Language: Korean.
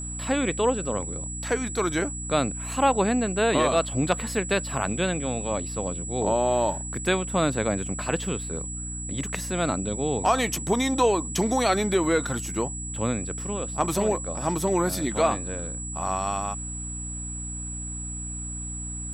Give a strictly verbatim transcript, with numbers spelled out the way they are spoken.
타율이 떨어지더라고요. 타율이 떨어져요? 그러니까 하라고 했는데 어. 얘가 정작 했을 때 잘 안 되는 경우가 있어가지고 어. 그때부터는 제가 이제 좀 가르쳐줬어요. 이렇게 쓰면 안 되고. 아니 본인도 전공이 아닌데 왜 가르쳐줘? 저는 이제 프로였어요. 한번 성공 한번 성공을 했으니까. 네, 저는 이제 아.